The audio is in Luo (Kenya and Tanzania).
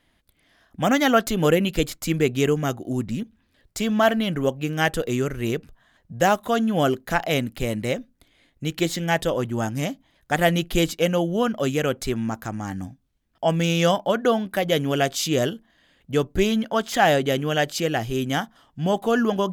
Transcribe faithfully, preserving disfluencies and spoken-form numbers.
Mano nyalo timore nikech timbe gero mag udi, tim mar nindruok gi ng'ato e yor rep, dhako nyuol ka en kende, nikech ng'ato ojwang'e, kata nikech en owuon oyiero tim makamano. Omiyo odong' ka janyuol achiel, jopiny ochayo janyuol achiel ahinya, moko luongo